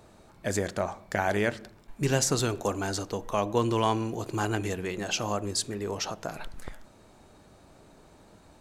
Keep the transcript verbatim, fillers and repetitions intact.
ezért a kárért. Mi lesz az önkormányzatokkal? Gondolom, ott már nem érvényes a harminc milliós határ.